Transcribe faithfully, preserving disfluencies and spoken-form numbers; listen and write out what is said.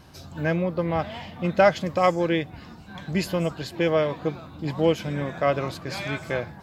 nemudoma in takšni tabori bistveno prispevajo k izboljšanju kadrovske slike